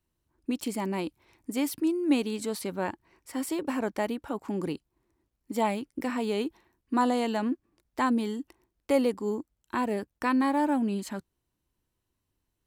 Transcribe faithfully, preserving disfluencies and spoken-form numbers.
मिथिजानाय जेसमिन मेरि ज'सेफआ सासे भारतारि फावखुंग्रि, जाय गाहायै मालयालम, तामिल, तेलुगु आरो कान्नाड़ा रावनि सावथुनफोराव फाव खालामो।